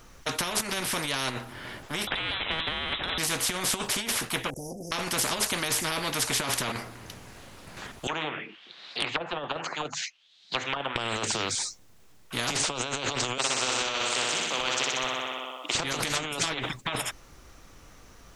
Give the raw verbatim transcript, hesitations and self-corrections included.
Tausenden von Jahren, wie die Zivilisation so tief haben, das ausgemessen haben und das geschafft haben. Oder ich sage dir mal ganz kurz, was meine Meinung dazu ist. Ja. Die ist zwar sehr, sehr kontrovers und sehr, sehr kreativ, aber ich denke mal, ich habe ja, das Gefühl, dass